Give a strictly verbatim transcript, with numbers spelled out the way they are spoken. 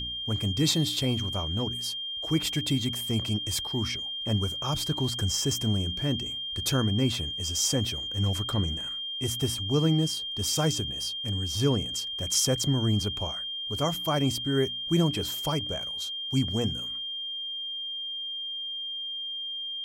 When conditions change without notice, quick strategic thinking is crucial, and with obstacles consistently impending, determination is essential in overcoming them. It's this willingness, decisiveness, and resilience that sets Marines apart. With our fighting spirit, we don't just fight battles, we win them.